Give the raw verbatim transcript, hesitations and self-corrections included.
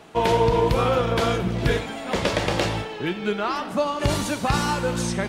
In de naam van onze vaders,